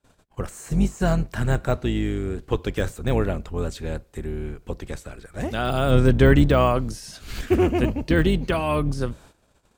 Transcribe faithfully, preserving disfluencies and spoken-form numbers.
ほら、スミス&田中というポッドキャストね、俺らの友達がやってるポッドキャストあるじゃない？ああ、uh, The Dirty Dogs. The Dirty Dogs of